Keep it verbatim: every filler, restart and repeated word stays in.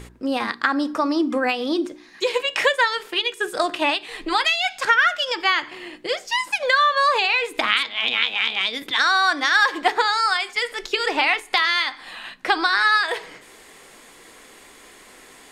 Yeah, Amikomi braid. Yeah, because I'm a phoenix is okay. What are you talking about? It's just a normal hairstyle. No, no, no. It's just a cute hairstyle. Come on.